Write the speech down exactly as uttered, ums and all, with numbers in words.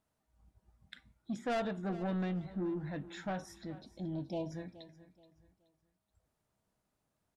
He thought of the woman who had trusted in the desert.